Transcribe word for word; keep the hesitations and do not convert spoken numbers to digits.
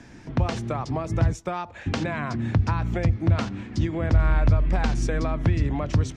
Bus stop, must I stop? Nah, I think not. You and I are the past, c'est la vie, much respect.